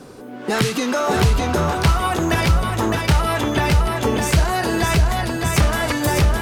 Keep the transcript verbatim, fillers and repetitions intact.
Now we can go, we can go all night.